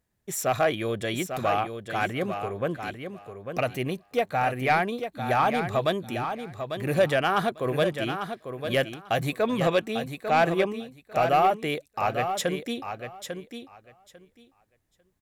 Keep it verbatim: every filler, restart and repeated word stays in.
सह योजयित्वा कार्यं कुर्वन्ति। प्रतिनित्यकार्याणि यानि भवन्ति गृहजनाः कुर्वन्ति, यत् अधिकं भवति कार्यं तदा ते आगच्छन्ति आगच्छन्ति